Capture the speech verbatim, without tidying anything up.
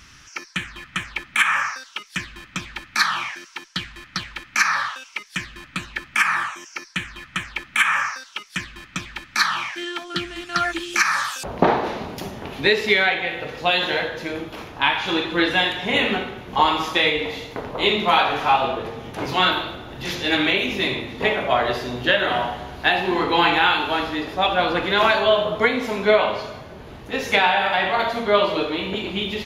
This year I get the pleasure to actually present him on stage in Project Hollywood. He's one of, just an amazing pickup artist in general. As we were going out and going to these clubs, I was like, you know what, well, bring some girls. This guy, I brought two girls with me, he, he just